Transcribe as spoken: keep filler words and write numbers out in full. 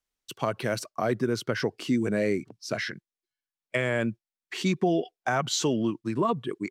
podcast, I did a special Q and A session, and people absolutely loved it. We